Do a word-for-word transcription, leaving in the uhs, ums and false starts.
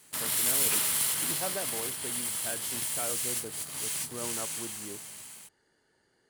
personality. You have that voice that you've had since childhood that's, that's grown up with you.